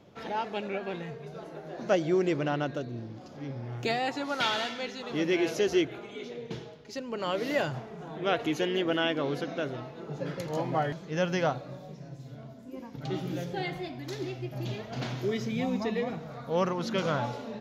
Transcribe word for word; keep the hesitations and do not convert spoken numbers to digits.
खराब बन रहा बोले भाई, यूं नहीं बनाना था। कैसे बना रहा है मेरे से? ये देख, इससे सीख। किशन बना भी लिया? वाह, किशन नहीं बनाएगा, हो सकता है। ओ भाई इधर दिखा, वही सही है, वही चलेगा। और उसका कहाँ है?